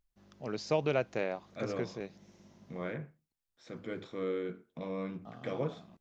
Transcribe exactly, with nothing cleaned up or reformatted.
On le sort de la terre. Qu'est-ce que Alors, c'est? ouais, ça peut être euh, en- une carrosse. Ah.